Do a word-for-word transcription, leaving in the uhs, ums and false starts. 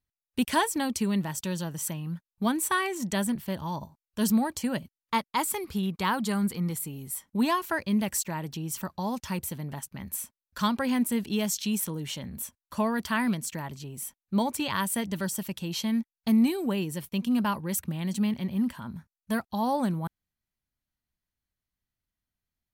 Because no two investors are the same, one size doesn't fit all. There's more to it. At S and P Dow Jones Indices, we offer index strategies for all types of investments, comprehensive E S G solutions, core retirement strategies, multi-asset diversification, and new ways of thinking about risk management and income. They're all in one.